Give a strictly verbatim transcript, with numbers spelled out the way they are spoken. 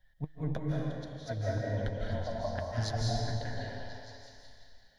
We were both